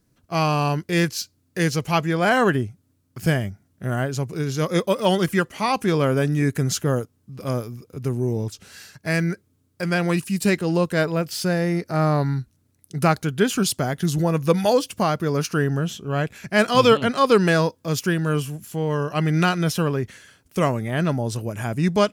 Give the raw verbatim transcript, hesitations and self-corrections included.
Um, it's it's a popularity thing. All right. So, so it, if you're popular, then you can skirt uh, the rules. And and then if you take a look at, let's say, um, Doctor Disrespect, who's one of the most popular streamers, right? And other mm-hmm. and other male uh, streamers for, I mean, not necessarily throwing animals or what have you, but